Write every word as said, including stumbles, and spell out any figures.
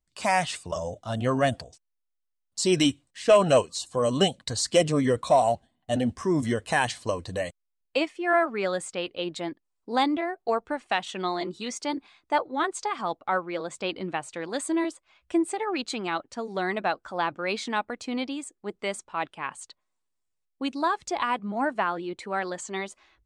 cash flow on your rentals. See the show notes for a link to schedule your call and improve your cash flow today. If you're a real estate agent, lender, or professional in Houston that wants to help our real estate investor listeners, consider reaching out to learn about collaboration opportunities with this podcast. We'd love to add more value to our listeners